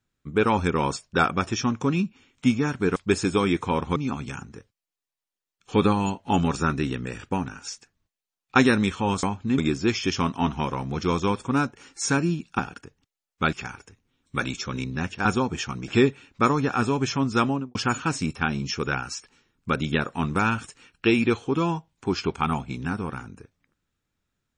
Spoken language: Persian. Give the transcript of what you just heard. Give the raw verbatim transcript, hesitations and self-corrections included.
به راه راست دعوتشان کنی، دیگر به سزای کارها می آیند. خدا آمرزنده مهربان است. اگر می‌خواست راهنمای زشتشان آنها را مجازات کند، سریع ارد بل کرد، ولی چنین نکرد. عذابشان می که برای عذابشان زمان مشخصی تعیین شده است و دیگر آن وقت غیر خدا پشت و پناهی ندارند.